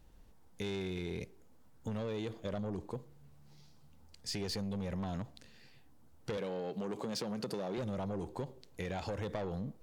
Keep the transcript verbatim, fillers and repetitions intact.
Eh, uno de ellos era Molusco. Sigue siendo mi hermano. Pero Molusco en ese momento todavía no era Molusco. Era Jorge Pavón.